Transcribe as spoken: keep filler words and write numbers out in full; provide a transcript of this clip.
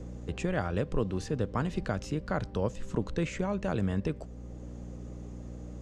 de cereale, produse de panificație, cartofi, fructe și alte alimente cu